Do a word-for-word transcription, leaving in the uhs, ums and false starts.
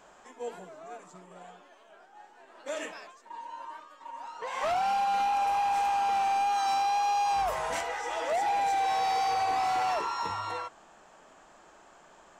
Imoko, very similar. Very.